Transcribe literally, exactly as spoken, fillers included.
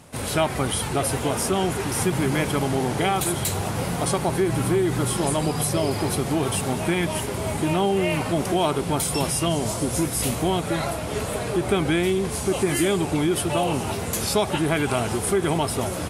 Chapas da situação, que simplesmente eram homologadas. A chapa verde veio para se tornar uma opção ao torcedor descontente, que não concorda com a situação que o clube se encontra, e também pretendendo com isso dar um choque de realidade. O freio de arrumação.